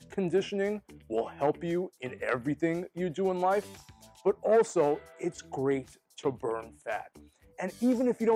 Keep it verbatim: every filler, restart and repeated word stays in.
conditioning will help you in everything you do in life, but also it's great to burn fat. And even if you don't